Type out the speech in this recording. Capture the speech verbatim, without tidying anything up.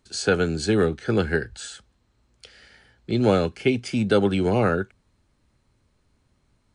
seven zero kilohertz. Meanwhile, K T W R